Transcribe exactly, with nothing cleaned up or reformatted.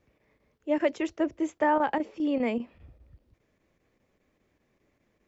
я хочу чтобы ты стала афиной